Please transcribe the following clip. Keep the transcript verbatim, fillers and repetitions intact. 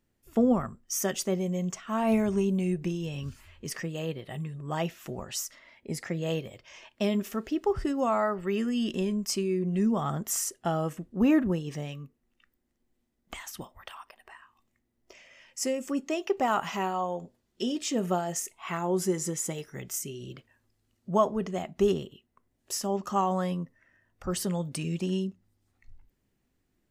form such that an entirely new being is created, a new life force is created. And for people who are really into nuance of weird weaving, that's what we're talking about. So if we think about how each of us houses a sacred seed, what would that be? Soul calling, personal duty?